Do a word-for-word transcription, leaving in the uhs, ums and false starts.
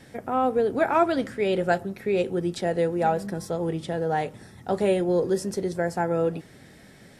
We're all really, we're all really creative. Like, we create with each other. We always consult with each other. Like, okay, well, listen to this verse I wrote.